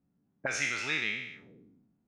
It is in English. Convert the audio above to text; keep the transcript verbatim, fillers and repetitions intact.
As he was leaving,